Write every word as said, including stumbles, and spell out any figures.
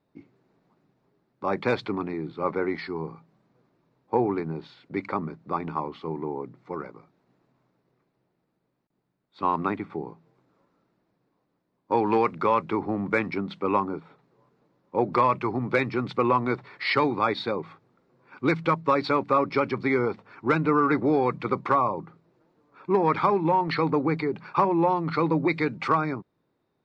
Thy testimonies are very sure. Holiness becometh thine house, O Lord, forever. Psalm ninety-four. O Lord God, to whom vengeance belongeth, O God, to whom vengeance belongeth, show thyself. Lift up thyself, thou judge of the earth, render a reward to the proud. Lord, how long shall the wicked, how long shall the wicked triumph?